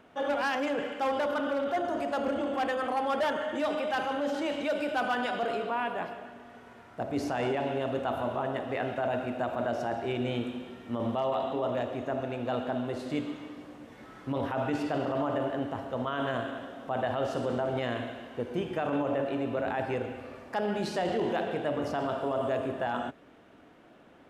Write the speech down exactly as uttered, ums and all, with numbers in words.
berakhir, tahun depan belum tentu kita berjumpa dengan Ramadan. Yuk kita ke masjid, yuk kita banyak beribadah. Tapi sayangnya betapa banyak di antara kita pada saat ini membawa keluarga kita meninggalkan masjid, menghabiskan Ramadan entah kemana. Padahal sebenarnya ketika Ramadan ini berakhir, kan bisa juga kita bersama keluarga kita